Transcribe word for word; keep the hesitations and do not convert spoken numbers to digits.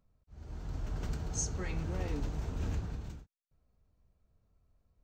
Spring Grove.